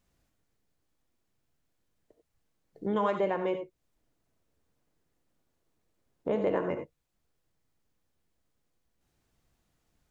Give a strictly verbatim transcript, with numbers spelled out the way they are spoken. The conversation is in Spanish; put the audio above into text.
No, el de la Met. El de la Met.